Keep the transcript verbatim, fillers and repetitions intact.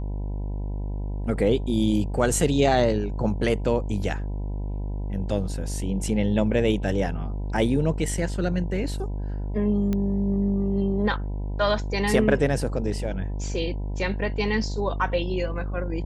Ok, ¿y cuál sería el completo y ya? Entonces, sin, sin el nombre de italiano. ¿Hay uno que sea solamente eso? Mm, no, todos tienen... Siempre tiene sus condiciones. Sí, siempre tienen su apellido, mejor dicho.